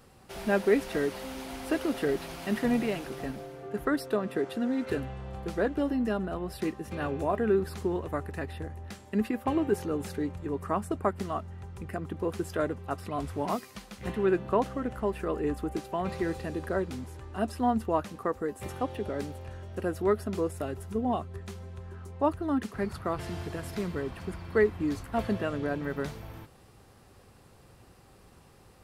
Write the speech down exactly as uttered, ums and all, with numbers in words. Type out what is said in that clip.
Now Grace Church, Central Church, and Trinity Anglican, the first stone church in the region. The red building down Melville Street is now Waterloo School of Architecture, and if you follow this little street, you will cross the parking lot and come to both the start of Absalon's Walk and to where the Gulf Horticultural is with its volunteer-attended gardens. Absalon's Walk incorporates the sculpture gardens that has works on both sides of the walk. Walk along to Craig's Crossing pedestrian bridge with great views up and down the Grand River.